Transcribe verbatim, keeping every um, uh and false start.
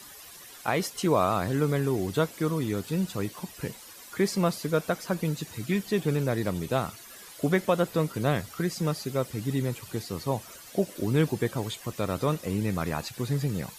아이스티와 헬로멜로 오작교로 이어진 저희 커플. 크리스마스가 딱 사귄 지 백 일째 되는 날이랍니다. 고백받았던 그날 크리스마스가 백 일이면 좋겠어서 꼭 오늘 고백하고 싶었다라던 애인의 말이 아직도 생생해요.